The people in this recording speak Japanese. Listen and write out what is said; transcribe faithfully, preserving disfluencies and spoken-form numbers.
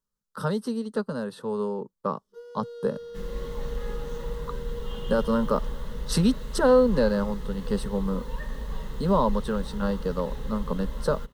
噛みちぎりたくなる衝動があって、で、あとなんか、ちぎっちゃうんだよね、本当に消しゴム。今はもちろんしないけど、なんかめっちゃ